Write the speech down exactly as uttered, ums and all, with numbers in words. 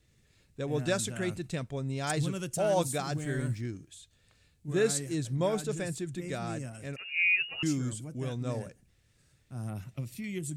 that will and, desecrate uh, the temple in the eyes of, of the all God-fearing Jews. This I, is most God offensive to God, a, and Jews will know it. Uh, a few years ago,